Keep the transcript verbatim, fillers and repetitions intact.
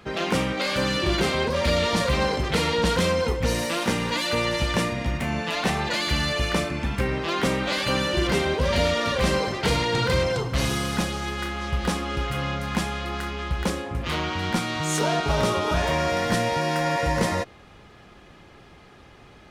Slip away.